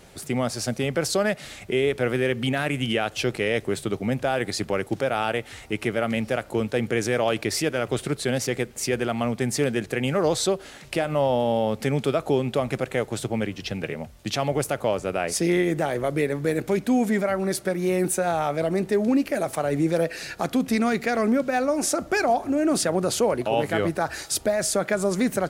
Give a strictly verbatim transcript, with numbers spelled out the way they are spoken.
stimola sessantina di persone, e per vedere Binari di ghiaccio, che è questo documentario che si può recuperare e che veramente racconta imprese eroiche sia della costruzione sia, che, sia della manutenzione del trenino rosso, che hanno tenuto da conto, anche perché questo pomeriggio ci andremo. Diciamo questa cosa, dai. Sì, dai, va bene, va bene. Poi tu vivrai un'esperienza veramente unica e la farai vivere a tutti noi, caro il mio Bellons, però noi non siamo da soli, come Ovvio. capita spesso a Casa Svizzera.